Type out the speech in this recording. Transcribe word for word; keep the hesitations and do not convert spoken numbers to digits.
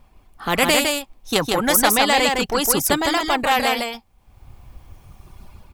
அடடே, என் பொண்ணு சமையல் அறைக்கு போய் சுத்தமெல்லாம் பண்றாளே.